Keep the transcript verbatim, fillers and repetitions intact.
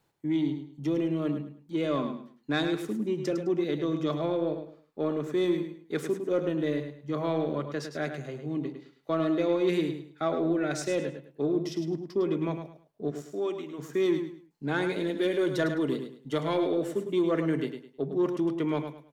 wi joni non ƴeewam nange fuɗɗi jalbude e dow Jehoowo o no feewi e fuɗɗorde nde Jehoowo o teskaaki hay hunde kono nde o yehi haa o wula seeɗa o wudditi wuttole makko o fooɗi no feewi nange ene ɓeeɗo jalbude Jehoowo o fuɗɗi warñude o ɓurti wutte makko